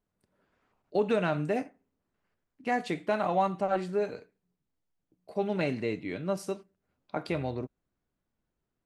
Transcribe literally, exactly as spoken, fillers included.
O dönemde gerçekten avantajlı konum elde ediyor. Nasıl? Hakem olur.